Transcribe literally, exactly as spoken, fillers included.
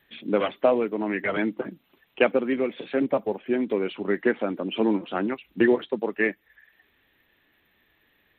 devastado económicamente, que ha perdido el sesenta por ciento de su riqueza en tan solo unos años. Digo esto porque